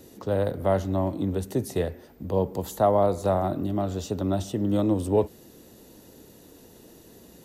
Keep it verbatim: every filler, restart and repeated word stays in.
ważną inwestycję, bo powstała za niemalże siedemnaście milionów złotych.